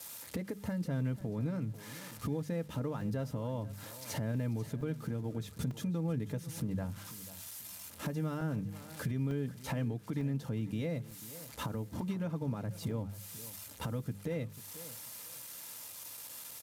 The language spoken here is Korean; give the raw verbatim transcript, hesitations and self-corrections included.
깨끗한 자연을 보고는 그곳에 바로 앉아서 자연의 모습을 그려보고 싶은 충동을 느꼈었습니다. 하지만 그림을 잘 못 그리는 저이기에 바로 포기를 하고 말았지요. 바로 그때